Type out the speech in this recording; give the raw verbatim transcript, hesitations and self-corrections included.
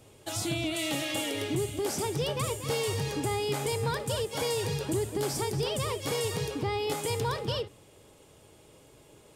ऋतु सजी राती गाए प्रेम गीते ऋतु सजी राती गाए प्रेम गीते।